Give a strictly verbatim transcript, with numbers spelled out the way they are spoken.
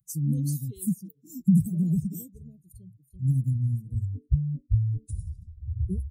Да, давай, да.